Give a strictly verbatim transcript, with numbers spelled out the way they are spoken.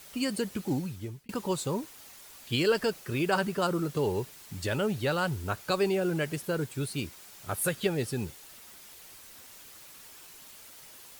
జాతీయ జట్టుకు ఎంపిక కోసం కీలక క్రీడాధికారులతో జనం ఎలా నక్కవినయాలు నటిస్తారో చూసి అసహ్యం వేసింది.